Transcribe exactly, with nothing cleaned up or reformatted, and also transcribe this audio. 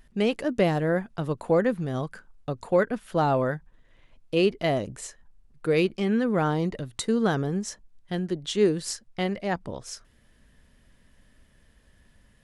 Make a batter of a quart of milk, a quart of flour, eight eggs. Grate in the rind of two lemons and the juice and apples.